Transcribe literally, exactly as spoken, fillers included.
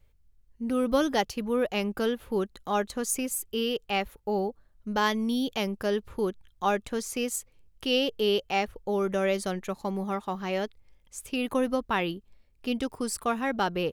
দুৰ্বল গাঁঠিবোৰ ankle foot orthosis A F O বা নী ankle foot orthosis K A F অ'ৰ দৰে যন্ত্ৰসমূহৰ সহায়ত স্থিৰ কৰিব পাৰি কিন্তু খোজ কঢ়াৰ বাবে